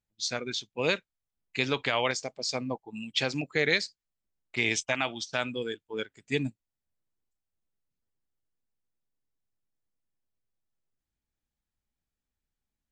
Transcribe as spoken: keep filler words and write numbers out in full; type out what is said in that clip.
abusar de su poder, que es lo que ahora está pasando con muchas mujeres que están abusando del poder que tienen.